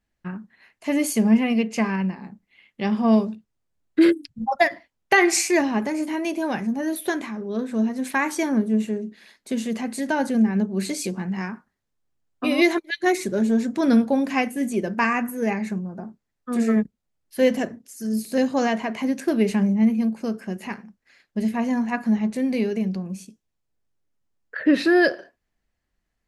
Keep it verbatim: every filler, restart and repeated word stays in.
啊，他就喜欢上一个渣男，然后，但但是哈，但是他那天晚上他在算塔罗的时候，他就发现了，就是就是他知道这个男的不是喜欢他，因为因为哦，他们刚开始的时候是不能公开自己的八字呀什么的，就嗯，是，所以他所以后来他他就特别伤心，他那天哭的可惨了，我就发现了他可能还真的有点东西。可是。